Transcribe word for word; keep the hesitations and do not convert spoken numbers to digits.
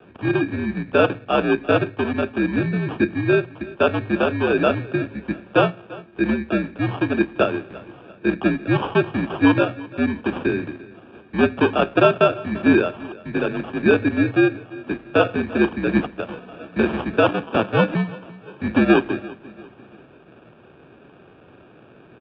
El concurso funciona en P C. Nuestro Atrapa Ideas de la Universidad de Nietzsche está entre finalistas. Necesitamos apoyo y tu voto.